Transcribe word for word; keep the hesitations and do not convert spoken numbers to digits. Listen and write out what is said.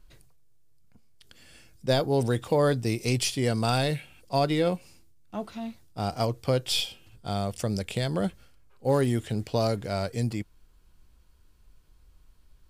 That will record the H D M I audio. Okay. Uh, output uh, from the camera, or you can plug uh, Indie.